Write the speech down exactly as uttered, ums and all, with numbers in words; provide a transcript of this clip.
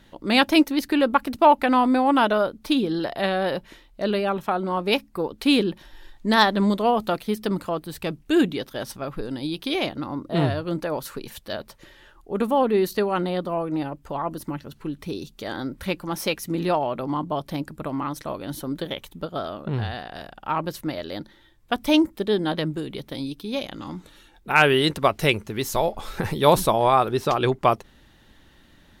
Men jag tänkte vi skulle backa tillbaka några månader till, eh, eller i alla fall några veckor till, när den moderata och kristdemokratiska budgetreservationen gick igenom eh, mm. runt årsskiftet. Och då var det ju stora neddragningar på arbetsmarknadspolitiken, tre komma sex miljarder om man bara tänker på de anslagen som direkt berör mm. eh, Arbetsförmedlingen. Vad tänkte du när den budgeten gick igenom? Nej, vi inte bara tänkte, vi sa. Jag sa, vi sa allihopa att